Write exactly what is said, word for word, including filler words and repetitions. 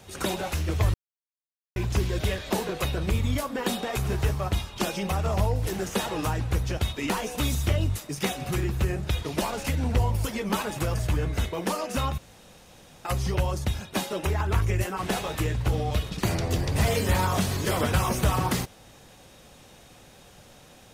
It's colder, you're fun till you get older, but the media men beg to differ, judging by the hole in the satellite picture. The ice we skate is getting pretty thin. The water's getting warm, so you might as well swim. My world's on out yours. That's the way I like it, and I'll never get bored. Hey now, you're an all-star.